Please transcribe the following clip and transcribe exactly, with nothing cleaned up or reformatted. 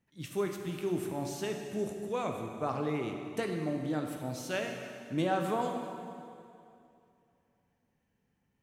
Il faut expliquer aux Français pourquoi vous parlez tellement bien le français, mais avant,